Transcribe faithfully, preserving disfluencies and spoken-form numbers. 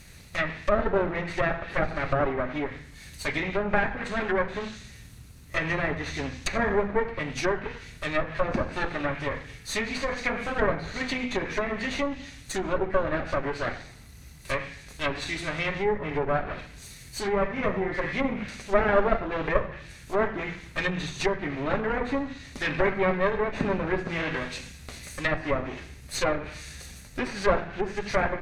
and elbow wrench that across my body right here. So I get him going backwards one direction, and then I just can turn real quick and jerk it, and that comes up full from right there. As soon as he starts to come forward, I'm switching to a transition to what we call an outside grip right. Okay? Now I just use my hand here and go that way. So the idea here is I get him riled up a little bit, working, and then just jerk him one direction, then break the arm the other direction, and the wrist in the other direction. And that's the idea. So this is a this is a traffic